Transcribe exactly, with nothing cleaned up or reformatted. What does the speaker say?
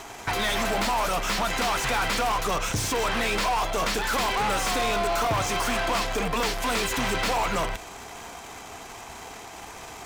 Now you a martyr, my darts got darker. Sword named Arthur, the carpenter. Stay in the cars and creep up, then blow flames through your partner.